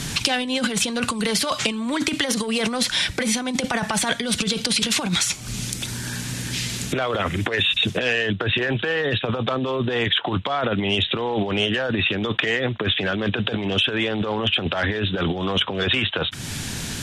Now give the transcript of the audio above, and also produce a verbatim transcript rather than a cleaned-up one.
que ha venido ejerciendo el Congreso en múltiples gobiernos precisamente para pasar los proyectos y reformas? Laura, pues eh, el presidente está tratando de exculpar al ministro Bonilla diciendo que pues finalmente terminó cediendo a unos chantajes de algunos congresistas.